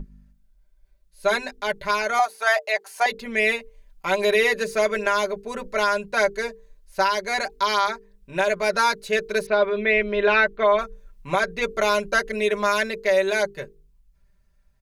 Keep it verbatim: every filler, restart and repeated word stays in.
सन् अठारह सय एकसठिमे अङ्ग्रेजसब नागपुर प्रान्तक सागर आ नर्बदा क्षेत्रसबमे मिला कऽ मध्य प्रान्तक निर्माण कयलक।